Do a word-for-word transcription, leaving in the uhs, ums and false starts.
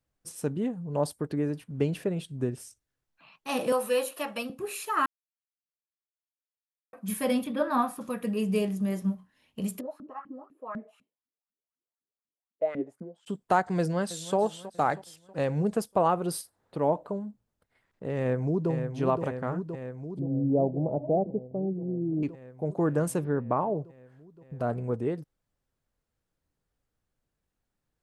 Você sabia? O nosso português é di- bem diferente do deles. É, eu vejo que é bem puxado, diferente do nosso português deles mesmo. Eles têm um sotaque muito forte. É, eles têm um sotaque, mas não é só o sotaque. É, muitas palavras trocam, é, mudam de lá pra cá. E alguma, até a questão de concordância verbal da língua deles.